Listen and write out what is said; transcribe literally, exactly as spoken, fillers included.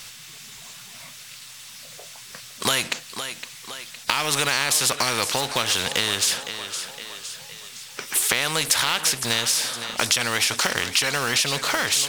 Like, like, like, I was gonna ask this as a poll question: is family toxicness a generational curse? Generational curse.